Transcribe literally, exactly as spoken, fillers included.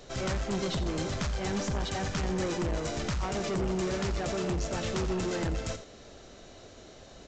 air conditioning, A M slash F M radio, auto dimming mirror W slash reading lamp.